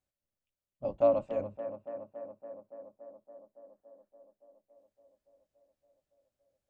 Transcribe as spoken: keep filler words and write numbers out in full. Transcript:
لو تعرف يعني.